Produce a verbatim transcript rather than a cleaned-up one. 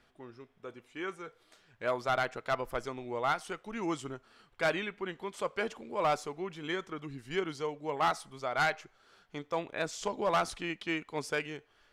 conjunto da defesa. É, o Zaratio acaba fazendo um golaço. É curioso, né? O Carille, por enquanto, só perde com golaço. É o gol de letra do Riveiros, é o golaço do Zaratio. Então, é só golaço que, que consegue